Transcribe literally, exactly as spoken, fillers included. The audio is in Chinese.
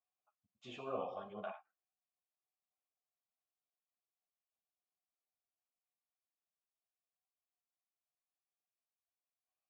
鸡胸肉和牛奶。